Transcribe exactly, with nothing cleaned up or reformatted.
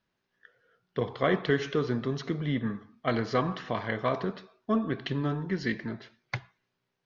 Doch drei Töchter sind uns geblieben, allesamt verheiratet und mit Kindern gesegnet.